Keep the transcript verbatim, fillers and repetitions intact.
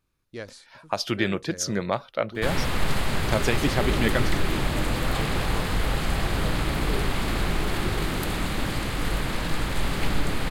Yes. Hast du dir Notizen gemacht, Andreas? Tatsächlich habe ich mir ganz...